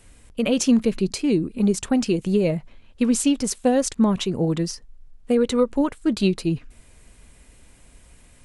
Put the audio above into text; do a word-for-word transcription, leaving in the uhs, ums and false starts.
In eighteen fifty-two, in his twentieth year, he received his first marching orders. They were to report for duty.